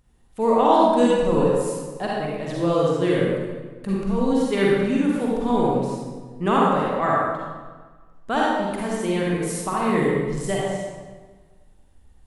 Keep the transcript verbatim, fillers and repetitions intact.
For all good poets, epic as well as lyric, compose their beautiful poems not by art, but because they are inspired and possessed